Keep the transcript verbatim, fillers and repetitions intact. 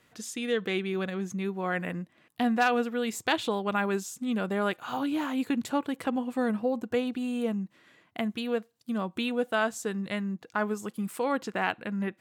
to see their baby when it was newborn. And, and that was really special when I was, you know, they're like, oh yeah, you can totally come over and hold the baby and, and be with, you know, be with us. And, and I was looking forward to that. And it,